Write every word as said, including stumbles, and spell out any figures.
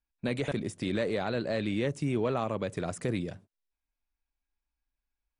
نجح في الاستيلاء على الآليات والعربات العسكرية.